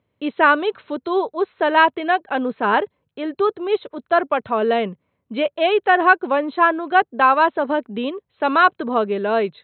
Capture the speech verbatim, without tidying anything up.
इसामीक फुतुह उस सलातिनक अनुसार, इल्तुतमिश उत्तर पठौलनि, जे एहि तरहक वंशानुगत दावासभक दिन समाप्त भऽ गेल अछि।